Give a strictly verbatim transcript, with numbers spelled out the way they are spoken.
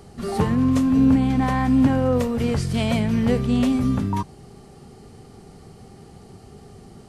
Soon then I noticed him looking